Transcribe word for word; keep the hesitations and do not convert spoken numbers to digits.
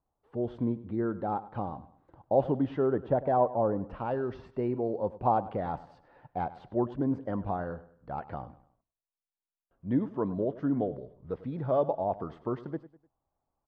full sneak gear dot com. Also be sure to check out our entire stable of podcasts at sportsmans empire dot com. New from Moultrie Mobile, the Feed Hub offers first of its